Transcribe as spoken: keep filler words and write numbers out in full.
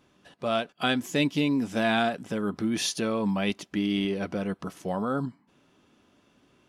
But I'm thinking that the Robusto might be a better performer.